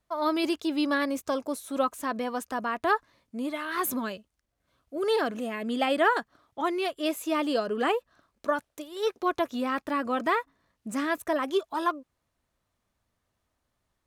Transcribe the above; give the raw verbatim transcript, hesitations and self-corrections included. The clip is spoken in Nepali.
अमेरिकी विमानस्थलको सुरक्षा व्यवस्थाबाट निराश भएँ। उनीहरूले हामीलाई र अन्य एसियालीहरूलाई प्रत्येक पटक यात्रा गर्दा जाँचका लागि अलग